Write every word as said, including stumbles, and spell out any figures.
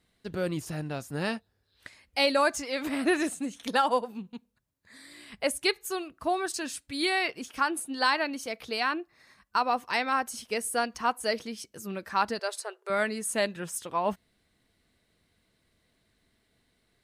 Bernie Sanders, ne? Ey, Leute, ihr werdet es nicht glauben. Es gibt so ein komisches Spiel, ich kann es leider nicht erklären, aber auf einmal hatte ich gestern tatsächlich so eine Karte, da stand Bernie Sanders drauf.